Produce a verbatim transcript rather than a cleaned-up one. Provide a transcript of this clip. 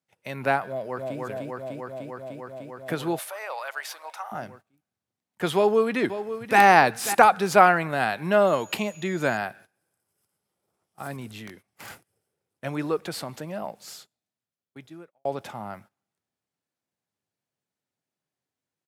And that won't work because we'll fail every single time. Because what will we do? What will we do? Bad. Stop desiring that. No, can't do that. I need you. And we look to something else. We do it all the time.